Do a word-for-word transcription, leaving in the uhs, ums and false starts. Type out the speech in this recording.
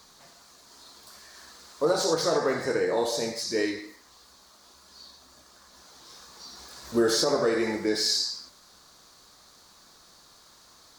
Well, that's what we're celebrating today, All Saints' Day. We're celebrating this